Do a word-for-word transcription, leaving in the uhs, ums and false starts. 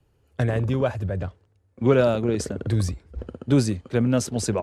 انا عندي واحد بعدا. قول قول اسلام. دوزي دوزي كلام الناس مصيبه.